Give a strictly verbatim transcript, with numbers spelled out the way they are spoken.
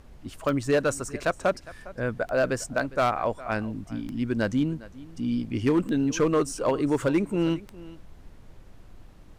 Ich freue mich sehr, dass das geklappt hat. Äh, allerbesten Dank da auch an die liebe Nadine, die wir hier unten in den Shownotes auch irgendwo verlinken.